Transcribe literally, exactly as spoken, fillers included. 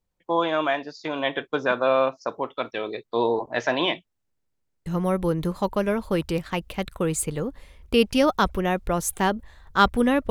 को या Manchester United को ज्यादा सपोर्ट करते होगे, तो ऐसा नहीं है? ধমৰ বন্ধুসকলৰ সৈতে সাক্ষাৎ কৰিছিলোঁ তেতিয়াও আপোনাৰ প্ৰস্তাৱ আপোনাৰ